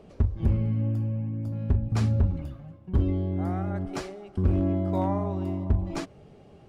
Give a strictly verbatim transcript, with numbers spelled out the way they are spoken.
I can't keep calling you.